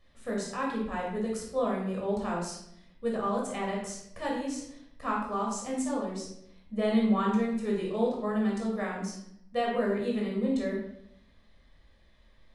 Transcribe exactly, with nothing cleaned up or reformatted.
first occupied with exploring the old house, with all its attics, cuddies, cock-lofts, and cellars, then in wandering through the old ornamental grounds, that were, even in winter,